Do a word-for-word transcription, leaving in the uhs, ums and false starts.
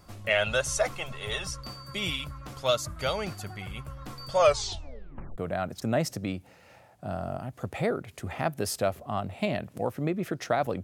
And the second is be plus going to be plus go down. It's nice to be uh, prepared to have this stuff on hand, or if maybe if you're traveling